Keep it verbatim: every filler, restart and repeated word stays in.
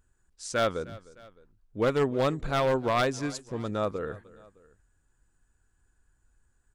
seven. Whether one power rises from another.